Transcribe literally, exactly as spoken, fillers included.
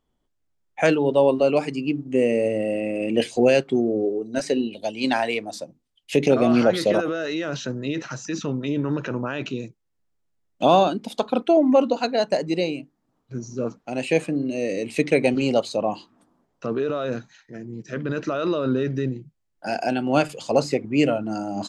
حلو ده والله، الواحد يجيب آه، لاخواته والناس الغاليين عليه مثلا. فكرة اه جميلة حاجه كده بصراحة. بقى ايه، عشان ايه تحسسهم ايه ان هم كانوا معاك يعني. اه انت افتكرتهم برضو حاجة تقديرية. بالظبط. انا شايف ان آه، الفكرة جميلة بصراحة. طب ايه رايك، يعني تحب نطلع يلا ولا ايه الدنيا؟ آه، انا موافق خلاص يا كبير، انا